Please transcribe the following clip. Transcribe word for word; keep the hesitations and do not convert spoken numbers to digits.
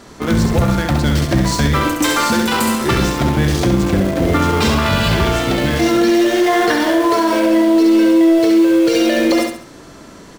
It's Washington, D C It's the nation's capital. It's the nation's